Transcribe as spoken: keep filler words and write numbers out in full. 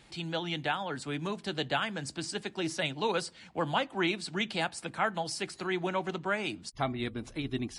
fifteen million dollars. We move to the Diamond, specifically Saint Louis, where Mike Reeves recaps the Cardinals' six three win over the Braves. Tommy Edmonds, eighth inning